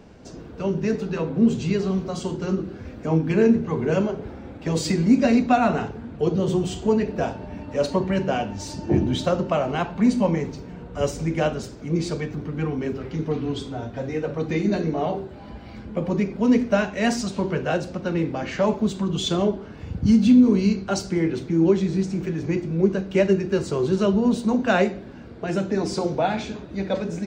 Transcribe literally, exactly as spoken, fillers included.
Então, dentro de alguns dias, vamos estar soltando, é um grande programa, que é o Se Liga Aí Paraná, onde nós vamos conectar as propriedades do estado do Paraná, principalmente as ligadas inicialmente no primeiro momento a quem produz na cadeia da proteína animal, para poder conectar essas propriedades para também baixar o custo de produção e diminuir as perdas, porque hoje existe infelizmente muita queda de tensão. Às vezes a luz não cai, mas a tensão baixa e acaba desligando.